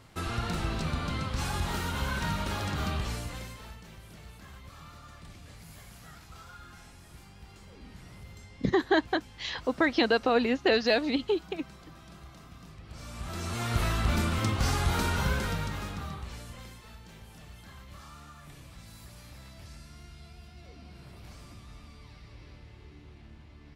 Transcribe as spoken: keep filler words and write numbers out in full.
O porquinho da Paulista eu já vi.